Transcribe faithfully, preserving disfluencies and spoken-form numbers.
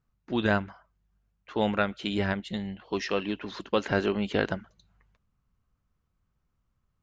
بودم تو عمرم که یه همچین خوشحالی رو تو فوتبال تجربه میکردم.